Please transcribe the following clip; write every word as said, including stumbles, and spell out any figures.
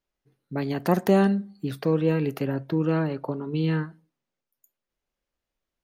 Baina tartean, historia, literatura, ekonomia...